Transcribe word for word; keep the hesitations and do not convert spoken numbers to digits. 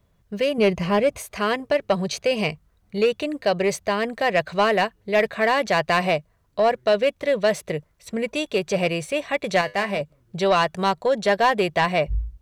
वे निर्धारित स्थान पर पहुँचते हैं, लेकिन कब्रिस्तान का रखवाला लड़खड़ा जाता है, और पवित्र वस्त्र स्मृति के चेहरे से हट जाता है, जो आत्मा को जगा देता है।